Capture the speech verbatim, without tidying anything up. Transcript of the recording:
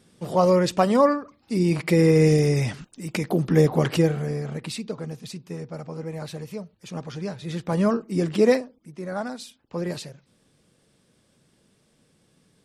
Un jugador español y que, y que cumple cualquier requisito que necesite para poder venir a la selección. Es una posibilidad. Si es español y él quiere y tiene ganas, podría ser.